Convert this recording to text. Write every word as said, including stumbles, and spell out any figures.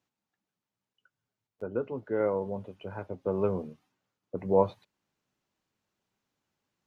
The little girl wanted to have a balloon, but was